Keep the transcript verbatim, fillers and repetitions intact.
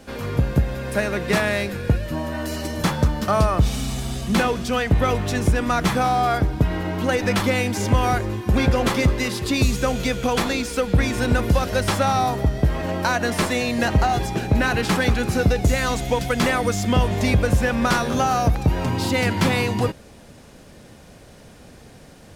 Taylor gang. Uh, no joint roaches in my car. Play the game smart. We gon' get this cheese. Don't give police a reason to fuck us off. I done seen the ups, not a stranger to the downs, but for now it's smoke divas in my loft. Champagne with